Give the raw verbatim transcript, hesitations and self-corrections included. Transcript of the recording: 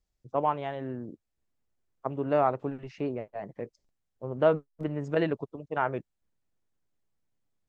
وطبعا يعني ال- الحمد لله على كل شيء يعني، فاهم. ده بالنسبه لي اللي كنت ممكن اعمله.